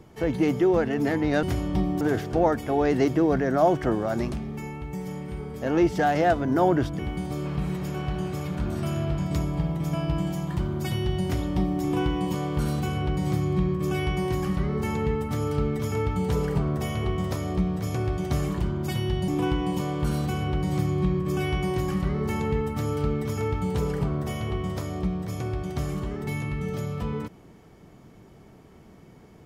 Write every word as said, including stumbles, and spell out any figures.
Like they do it in any other sport, the way they do it in ultra running. At least I haven't noticed it.